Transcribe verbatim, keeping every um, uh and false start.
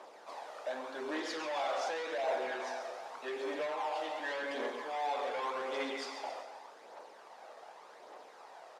And the reason why I say that is, if you don't keep your engine cool and it overheats,